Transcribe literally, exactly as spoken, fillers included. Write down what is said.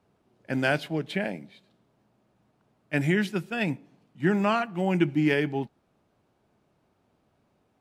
And that's what changed. And here's the thing. You're not going to be able